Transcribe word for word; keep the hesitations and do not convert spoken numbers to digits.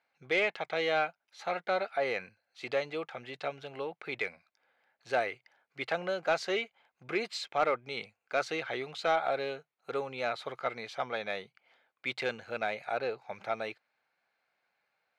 बे थाथाया चार्टार आयेन जिदाइनजौ थामजिथाम जोंल' फैदों, जाय बिथांनो गासै ब्रिटिश भारतनि गासै हायुंसा आरो रौनिया सरखारनि सामलायनाय, बिथोन होनाय आरो हमथानाय